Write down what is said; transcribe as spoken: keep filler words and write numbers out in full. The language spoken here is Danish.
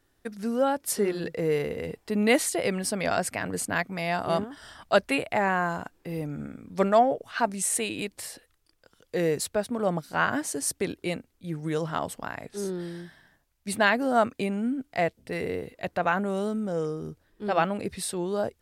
Videre til øh, det næste emne, som jeg også gerne vil snakke med jer om. Ja. Og det er, øh, hvornår har vi set øh, spørgsmålet om race spil ind i Real Housewives? Mm. Vi snakkede om inden, at, øh, at der var noget med, mm. der var nogle episoder